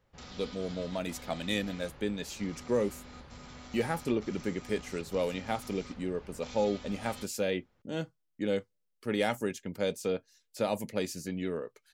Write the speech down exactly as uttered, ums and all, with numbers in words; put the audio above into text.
that more and more money's coming in and there's been this huge growth, you have to look at the bigger picture as well, and you have to look at Europe as a whole, and you have to say, eh, you know, pretty average compared to, to other places in Europe.